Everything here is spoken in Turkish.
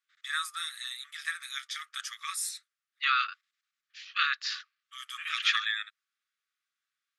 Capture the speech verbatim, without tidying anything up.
Biraz da e, İngiltere'de ırkçılık da çok az. Ya evet. Duyduğum kadarıyla yani.